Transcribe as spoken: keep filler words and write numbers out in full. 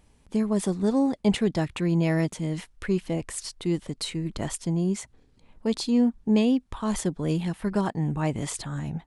There was a little introductory narrative prefixed to the two destinies, which you may possibly have forgotten by this time.